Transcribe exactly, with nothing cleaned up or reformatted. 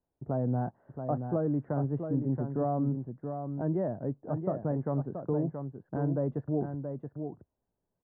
playing that. Playing I slowly that. transitioned, slowly into, transitioned drums, into drums, and yeah, I, I and started yeah, playing drums I at school, drums at school, and they just walked, and they just walked